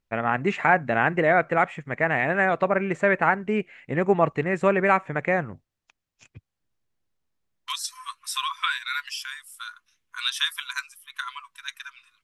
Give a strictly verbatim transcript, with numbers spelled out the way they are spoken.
انا ما عنديش حد، انا عندي لعيبه ما بتلعبش في مكانها، يعني انا يعتبر اللي ثابت عندي انيجو مارتينيز هو اللي بيلعب في مكانه. بص هو بصراحة يعني أنا مش شايف، أنا شايف اللي هانز فليك عمله كده كده من